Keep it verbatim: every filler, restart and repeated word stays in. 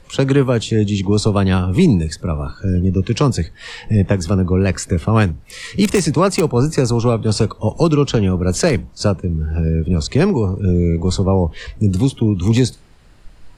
przegrywać dziś głosowania w innych sprawach, nie dotyczących tak zwanego Lex T V N. I w tej sytuacji opozycja złożyła wniosek o odroczenie obrad Sejmu. Za tym wnioskiem głosowało dwieście dwadzieścia